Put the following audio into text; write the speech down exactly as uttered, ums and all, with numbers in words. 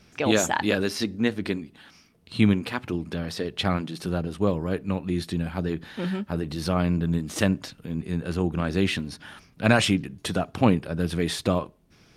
skill yeah, set. Yeah, there's significant human capital, dare I say it, challenges to that as well, right? Not least, you know, how they mm-hmm. how they designed and incent in, in, as organizations. And actually, to that point, uh, there's a very stark